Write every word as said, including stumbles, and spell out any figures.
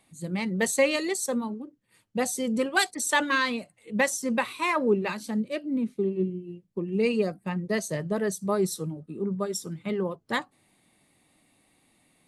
زمان، بس هي لسه موجودة. بس دلوقتي السمع، بس بحاول عشان ابني في الكلية في هندسة درس بايثون وبيقول بايثون حلوة وبتاع.